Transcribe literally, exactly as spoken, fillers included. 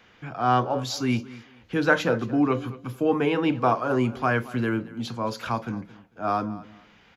Um, obviously, he was actually at the Bulldogs before Manly, but only played through their New South Wales Cup and um,